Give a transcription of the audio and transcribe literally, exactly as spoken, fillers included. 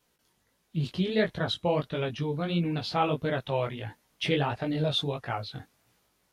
Il killer trasporta la giovane in una sala operatoria, celata nella sua casa.